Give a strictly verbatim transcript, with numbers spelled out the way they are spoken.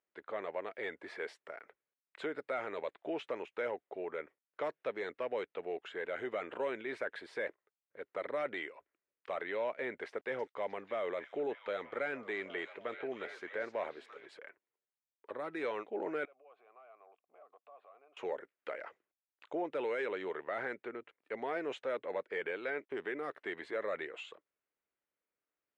kanavana entisestään. Syitä tähän ovat kustannustehokkuuden, kattavien tavoittavuuksien ja hyvän roin lisäksi se, että radio tarjoaa entistä tehokkaamman väylän kuluttajan brändiin liittyvän tunnesiteen vahvistamiseen. Radio on kuluneiden vuosien ajan ollut melko tasainen suorittaja. Kuuntelu ei ole juuri vähentynyt ja mainostajat ovat edelleen hyvin aktiivisia radiossa.